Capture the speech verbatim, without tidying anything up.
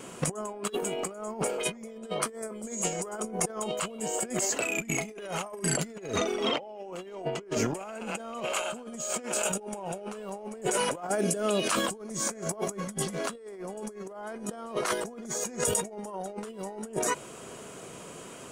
Brown nigga clown, we in the damn mix, riding down twenty-six. We get it how we get it. All hell, bitch, riding down twenty-six for my homie, homie. Riding down twenty-six, up in U G K, homie. Riding down twenty-six for my homie, homie.